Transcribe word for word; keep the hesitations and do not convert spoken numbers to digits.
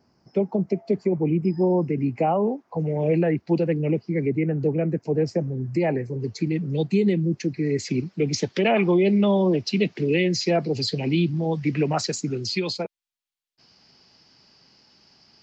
todo el contexto geopolítico delicado, como es la disputa tecnológica que tienen dos grandes potencias mundiales, donde Chile no tiene mucho que decir. Lo que se espera del gobierno de Chile es prudencia, profesionalismo, diplomacia silenciosa.